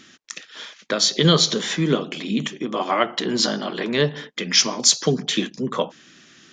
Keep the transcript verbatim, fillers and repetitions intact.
Das innerste Fühlerglied überragt in seiner Länge den schwarz punktierten Kopf.